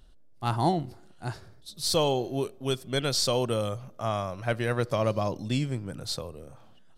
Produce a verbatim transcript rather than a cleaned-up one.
my home. Uh, so w- with Minnesota, um, have you ever thought about leaving Minnesota?